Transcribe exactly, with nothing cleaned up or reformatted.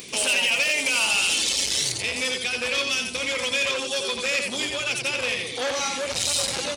¡Saya, venga! En el Calderón, Antonio Romero, Hugo Condés, muy buenas tardes. Hola, buenas tardes.